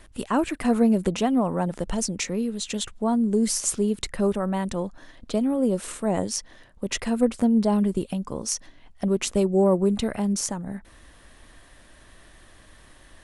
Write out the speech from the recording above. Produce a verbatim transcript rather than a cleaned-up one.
The outer covering of the general run of the peasantry was just one loose-sleeved coat or mantle, generally of fraise, which covered them down to the ankles, and which they wore winter and summer.